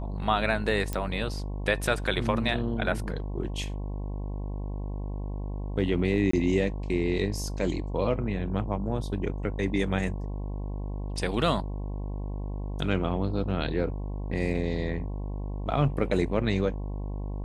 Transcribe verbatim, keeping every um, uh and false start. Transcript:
más grande de Estados Unidos: Texas, California, no, Alaska. Pucha. Pues yo me diría que es California, el más famoso. Yo creo que ahí vive más gente. ¿Seguro? No, no, el más famoso es Nueva York. Eh, vamos por California igual.